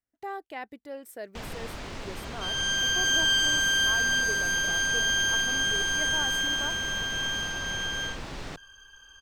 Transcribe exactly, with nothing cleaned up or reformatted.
Tata capital services इत्यस्मात् उपभोक्तृ स्थायि ऋणम् प्राप्तुम् अहं योग्यः अस्मि वा?